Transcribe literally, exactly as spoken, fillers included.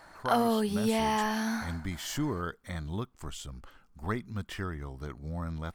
Christ oh, message. Yeah. And be sure and look for some great material that Warren left